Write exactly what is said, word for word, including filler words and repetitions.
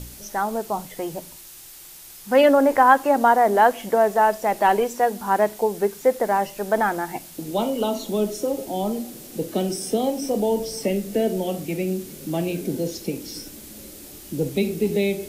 इस गांव में पहुंच गई है। वहीं उन्होंने कहा कि हमारा लक्ष्य दो हज़ार सैंतालीस तक भारत को विकसित राष्ट्र बनाना है। One last word, sir, on the concerns about center not giving money to the states. The big debate